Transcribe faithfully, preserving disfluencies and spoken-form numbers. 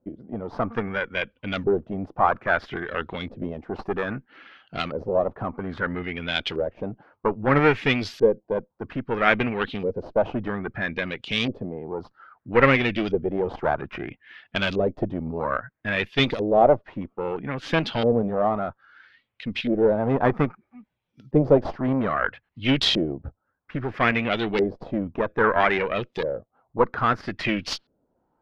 you know, something that, that a number of Dean's podcasts are, are going to be interested in, um, as a lot of companies are moving in that direction. But one of the things that, that the people that I've been working with, especially during the pandemic, came to me was, what am I going to do with a video strategy? And I'd like to do more. And I think a lot of people, you know, sent home when you're on a computer, and I mean, I think things like StreamYard, YouTube, people finding other ways to get their audio out there. What constitutes